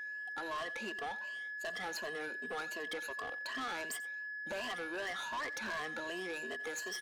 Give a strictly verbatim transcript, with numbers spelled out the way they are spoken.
A lot of people, sometimes when they're going through difficult times, they have a really hard time believing that this was